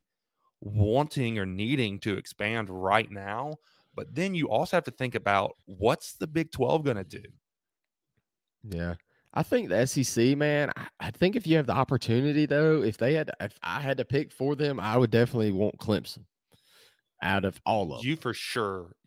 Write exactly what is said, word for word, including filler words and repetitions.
wanting or needing to expand right now. But then you also have to think about what's the Big twelve going to do? Yeah. I think the S E C, man, I, I think if you have the opportunity, though, if they had, if I had to pick for them, I would definitely want Clemson out of all of them. You for sure,